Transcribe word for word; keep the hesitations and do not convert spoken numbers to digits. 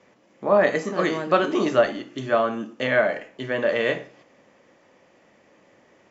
why as in okay but the thing is like if you are on air right if you are in the air